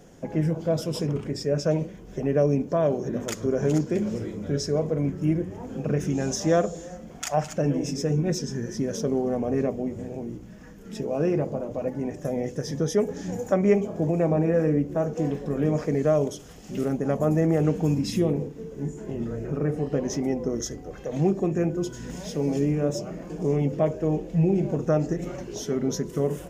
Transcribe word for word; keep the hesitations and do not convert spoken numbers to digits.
Aquellos casos en los que se hayan generado impagos de las facturas de U T E, entonces se va a permitir refinanciar hasta en dieciséis meses, es decir, hacerlo de una manera muy, muy llevadera para, para quienes están en esta situación, también como una manera de evitar que los problemas generados durante la pandemia no condicionen el, el refortalecimiento del sector. Estamos muy contentos, son medidas con un impacto muy importante sobre un sector